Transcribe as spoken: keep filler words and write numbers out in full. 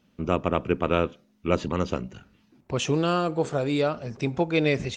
da para preparar la Semana Santa? Pues una cofradía, el tiempo que necesita